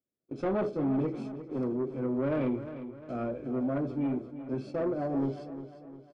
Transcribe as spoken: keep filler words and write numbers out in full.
it's almost a mix in a, in a way. Uh, it reminds me, there's some elements